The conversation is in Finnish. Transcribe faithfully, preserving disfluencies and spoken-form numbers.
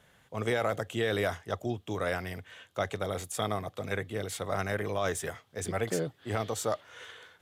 on vieraita kieliä ja kulttuureja, niin kaikki tällaiset sanonnat on eri kielissä vähän erilaisia. Esimerkiksi okay. ihan tuossa